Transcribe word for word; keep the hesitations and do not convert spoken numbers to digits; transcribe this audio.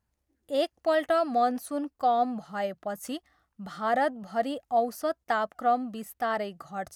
एकपल्ट मनसुन कम भएपछि भारतभरि औसत तापक्रम बिस्तारै घट्छ।